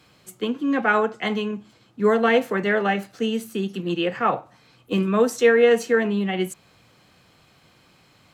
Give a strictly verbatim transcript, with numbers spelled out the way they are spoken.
thinking about ending your life or their life, please seek immediate help. In most areas here in the United States,